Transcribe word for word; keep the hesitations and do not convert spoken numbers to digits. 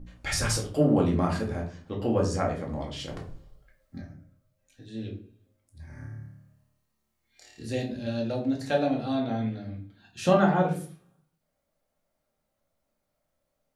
بإحساس القوة اللي ماخذها، القوة الزائفة من وراء الشر. نعم. عجيب. نعم. زين، لو بنتكلم الآن عن شلون أعرف